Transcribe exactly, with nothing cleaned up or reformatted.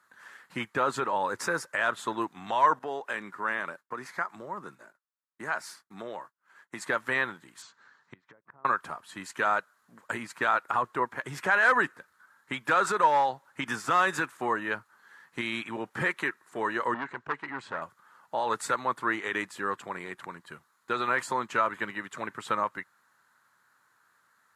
He does it all. It says absolute marble and granite, but he's got more than that. Yes, more. He's got vanities. He's got countertops. He's got he's got outdoor. He's got everything. He does it all. He designs it for you. He, he will pick it for you, or you can pick it yourself. All at seven one three, eight eight zero, two eight two two. Does an excellent job. He's going to give you twenty percent off.